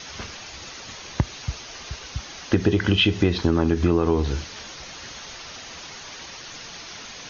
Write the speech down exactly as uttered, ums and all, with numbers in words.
Ты переключи песню на «Любила розы».